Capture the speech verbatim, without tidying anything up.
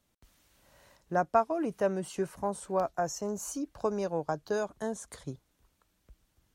La parole est à Monsieur François Asensi, premier orateur inscrit.